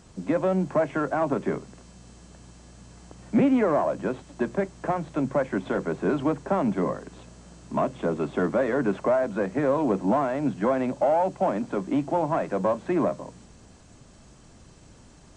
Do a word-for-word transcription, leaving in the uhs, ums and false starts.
given pressure altitude. Meteorologists depict constant pressure surfaces with contours, much as a surveyor describes a hill with lines joining all points of equal height above sea level.